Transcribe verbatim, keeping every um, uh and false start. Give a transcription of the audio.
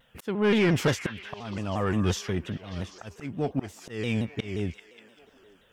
It's a really interesting time in our industry, to be honest. I think what we're seeing is